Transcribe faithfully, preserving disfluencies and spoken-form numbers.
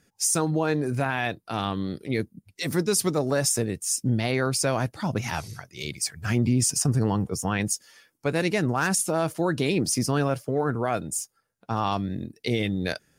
someone that, um, you know, if this were the list and it's May or so, I'd probably have him around the eighties or nineties, something along those lines. But then again, last uh, four games, he's only led four earned runs um, in